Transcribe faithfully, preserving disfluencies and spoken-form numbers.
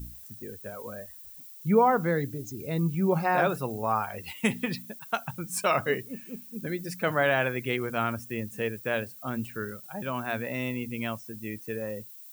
to do it that way. You are very busy, and you have... That was a lie. I'm sorry. Let me just come right out of the gate with honesty and say that that is untrue. I don't have anything else to do today